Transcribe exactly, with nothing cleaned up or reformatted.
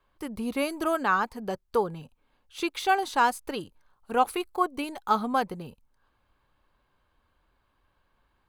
Dhirendranath દત્તોને, શિક્ષણશાસ્ત્રી રૉફિકોદ્દીન અહમદને.